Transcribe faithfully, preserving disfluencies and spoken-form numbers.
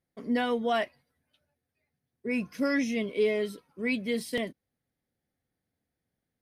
know what recursion is, read this sentence.